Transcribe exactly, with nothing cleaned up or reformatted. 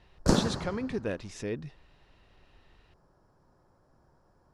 "It's just coming to that," he said.